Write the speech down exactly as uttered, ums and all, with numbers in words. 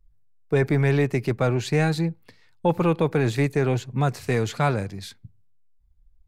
που επιμελείται και παρουσιάζει ο πρωτοπρεσβύτερος Ματθαίος Χάλαρης.